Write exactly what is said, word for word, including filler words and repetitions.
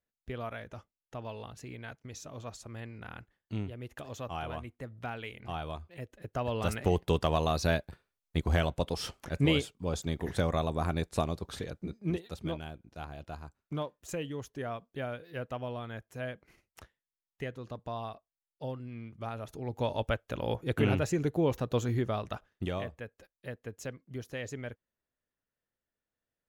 pilareita tavallaan siinä, että missä osassa mennään mm. ja mitkä osat tulee niiden väliin. Aivan. Et, et tavallaan tästä ne... puuttuu tavallaan se niinku helpotus, että niin. voisi vois niinku seurailla vähän niitä sanotuksia, että nyt, Ni, nyt tässä no, mennään tähän ja tähän. No se just, ja, ja, ja tavallaan, että se tietyllä tapaa on vähän sellaista ulko-opettelua, ja kyllähän mm. tämä silti kuulostaa tosi hyvältä, että et, et, et se, just se esimerkki,